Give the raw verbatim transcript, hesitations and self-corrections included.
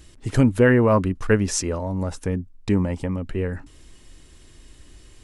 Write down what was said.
He couldn't very well be Privy Seal unless they do make him appear.